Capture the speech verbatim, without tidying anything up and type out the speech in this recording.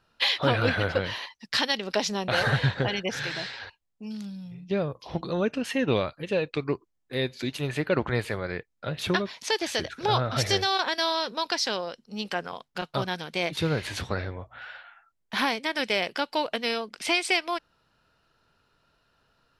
はいはいはいはい。かなり昔なんで、あれですけど。うん。じゃあ、ほか、割と制度は、え、じゃあ、えっと、ろえっと、いちねん生からろくねん生まで、あ、小あ、学そうです、そうです。生ですかね。あ、もう、普通の、はいはい。あの、文科省認可の学校あ、なので、一応なんですね、そこら辺は。はい。なので、学校、あの、先生も